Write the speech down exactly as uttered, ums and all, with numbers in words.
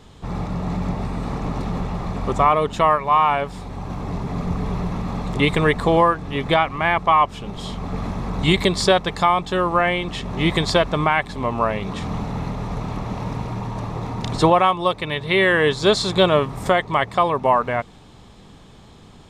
with AutoChart Live. You can record, you've got map options. You can set the contour range, you can set the maximum range. So what I'm looking at here is this is going to affect my color bar down.